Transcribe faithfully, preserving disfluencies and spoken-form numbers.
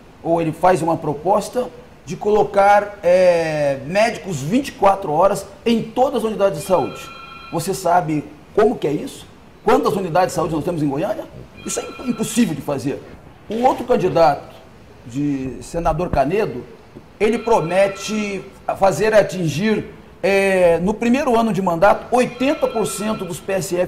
ou ele faz uma proposta de colocar é, médicos vinte e quatro horas em todas as unidades de saúde. Você sabe como que é isso? Quantas unidades de saúde nós temos em Goiânia? Isso é impossível de fazer. O outro candidato, de senador Canedo, ele promete fazer atingir, é, no primeiro ano de mandato, oitenta por cento dos P S F